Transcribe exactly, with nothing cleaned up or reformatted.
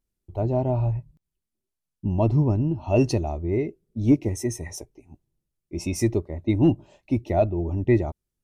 होता जा रहा है। मधुवन हल चलावे ये कैसे सह सकती हूँ। इसी से तो कहती हूँ कि क्या दो घंटे जा